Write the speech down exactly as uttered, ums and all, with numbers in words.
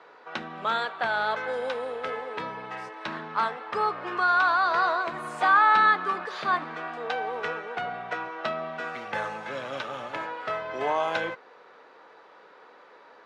Matapos ang gugma sa dughan mo, binangga, why